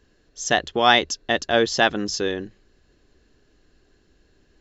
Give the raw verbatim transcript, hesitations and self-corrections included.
Set white at oh seven soon.